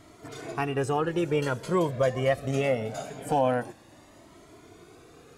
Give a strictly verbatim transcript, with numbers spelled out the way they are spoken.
and it has already been approved by the F D A for